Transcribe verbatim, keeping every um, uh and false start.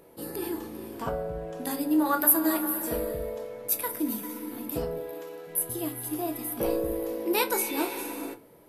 見てよ。だ誰にも渡さない。近くにおいで。月が綺麗ですね。デートしよう。